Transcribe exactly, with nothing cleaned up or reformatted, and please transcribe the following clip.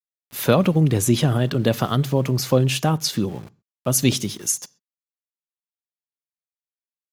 Förderung der Sicherheit und der verantwortungsvollen Staatsführung, was wichtig ist.